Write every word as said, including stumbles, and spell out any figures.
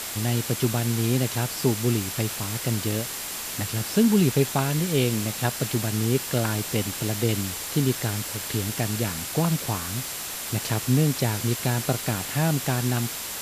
ในปัจจุบันนี้นะครับสูบบุหรี่ไฟฟ้ากันเยอะนะครับซึ่งบุหรี่ไฟฟ้านี่เองนะครับปัจจุบันนี้กลายเป็นประเด็นที่มีการถกเถียงกันอย่างกว้างขวางนะครับเนื่องจากมีการประกาศห้ามการนำ